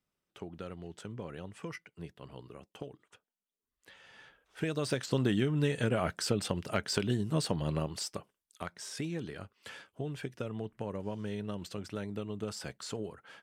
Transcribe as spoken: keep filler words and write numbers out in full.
tog däremot sin början först nittonhundratolv. Fredag sextonde juni är det Axel samt Axelina som har namnsdag. Axelia, hon fick däremot bara vara med i namnsdagslängden under sex år.